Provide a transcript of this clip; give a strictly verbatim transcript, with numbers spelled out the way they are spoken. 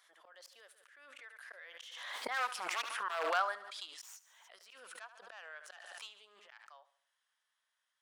Tortoise, you have proved your courage. Now we can drink from our well in peace, as you have got the better of that thieving jackal.